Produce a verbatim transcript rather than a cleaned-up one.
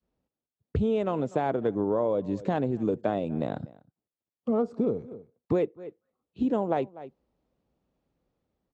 peeing on the side of the garage is kind of his little thing now. Oh, that's good. But he don't like